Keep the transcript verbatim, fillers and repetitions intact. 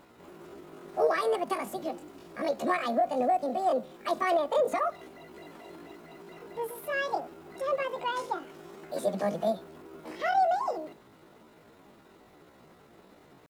Oh, I never tell a secret. I mean, come on, I work in the working bee and I find out then, so? There's a siding down by the graveyard. Is it about to be? How do you mean?